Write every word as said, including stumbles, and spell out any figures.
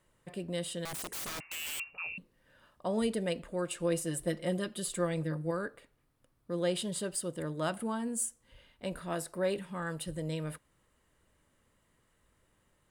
recognition and success, only to make poor choices that end up destroying their work, relationships with their loved ones, and cause great harm to the name of